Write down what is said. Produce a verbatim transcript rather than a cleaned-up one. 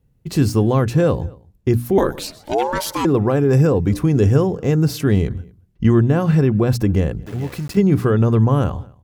reaches the large hill. It forks on the right of the hill between the hill and the stream. You are now headed west again and will continue for another mile.